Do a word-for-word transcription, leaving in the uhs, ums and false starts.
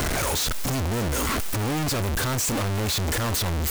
battles. We win them. Marines are the constant our nation counts on